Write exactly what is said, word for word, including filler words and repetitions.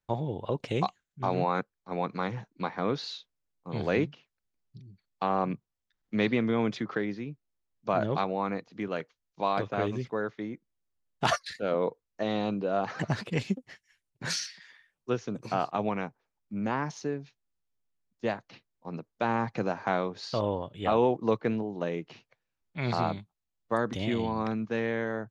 Oh, okay. I, I Mm-hmm. want I want my my house on a Mm-hmm. lake. Um, maybe I'm going too crazy, but I Nope. want it to be like Go five thousand crazy. square feet. So, and uh, Okay. listen, uh, I want a massive deck on the back of the house, Oh, yeah. overlooking the lake, uh, Mm-hmm. barbecue Dang. on there,